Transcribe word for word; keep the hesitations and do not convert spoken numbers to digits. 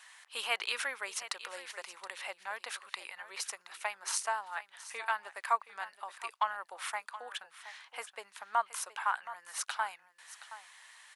He had every reason to believe that he would have had no difficulty in arresting the famous Starlight, who, under the cognomen of the Honourable Frank Horton, has been for months a partner in this claim.